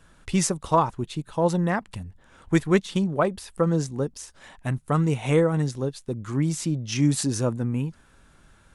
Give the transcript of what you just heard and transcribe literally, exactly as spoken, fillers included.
piece of cloth which he calls a napkin, with which he wipes from his lips and from the hair on his lips the greasy juices of the meat.